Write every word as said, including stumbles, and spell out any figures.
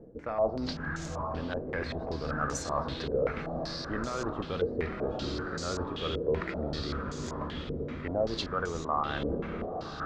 thousand, in that case you've still got another thousand to go. You know that you've got to set vision, you know that you've got to build community, you know that you've got to align